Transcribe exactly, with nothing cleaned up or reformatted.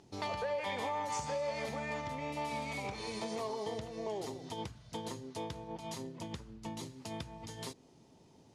My baby won't stay with me no more.